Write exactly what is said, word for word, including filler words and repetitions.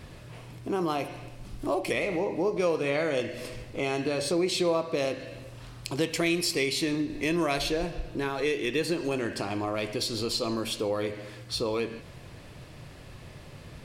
And I'm like, okay, we'll, we'll go there. And, and uh, so we show up at the train station in Russia. Now, it, it isn't wintertime, all right? This is a summer story. So it